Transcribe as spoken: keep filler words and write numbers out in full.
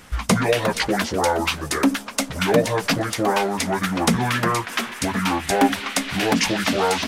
We all have twenty-four hours in a day. We all have twenty-four hours, whether you're a millionaire, whether you're a bum, you all have twenty-four hours